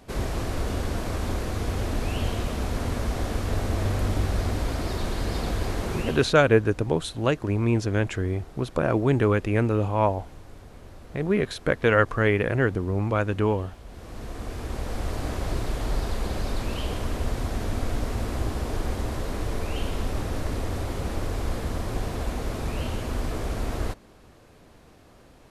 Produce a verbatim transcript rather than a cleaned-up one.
We had decided that the most likely means of entry was by a window at the end of the hall, and we expected our prey to enter the room by the door.